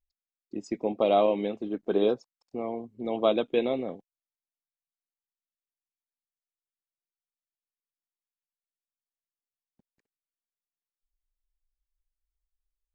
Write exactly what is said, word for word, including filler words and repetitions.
E se comparar ao aumento de preço, não, não vale a pena não.